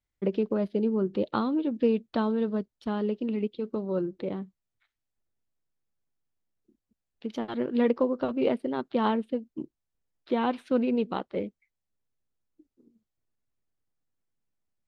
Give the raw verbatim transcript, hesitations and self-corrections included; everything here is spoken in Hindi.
लड़के को ऐसे नहीं बोलते, आ मेरे बेटा मेरे बच्चा, लेकिन लड़कियों को बोलते हैं। बेचारे लड़कों को कभी ऐसे ना प्यार से प्यार सुन ही नहीं पाते।